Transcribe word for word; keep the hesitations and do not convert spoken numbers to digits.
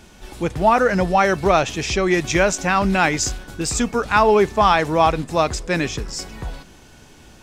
With water and a wire brush to show you just how nice the Super Alloy five Rod and Flux finishes.